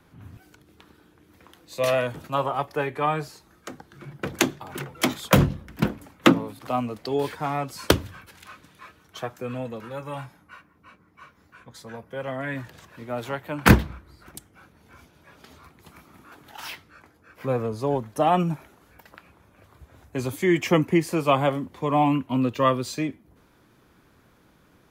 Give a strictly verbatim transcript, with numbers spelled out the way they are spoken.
So another update, guys. I've done the door cards, chucked in all the leather. Looks a lot better, eh? You guys reckon? Leather's all done. There's a few trim pieces I haven't put on on the driver's seat.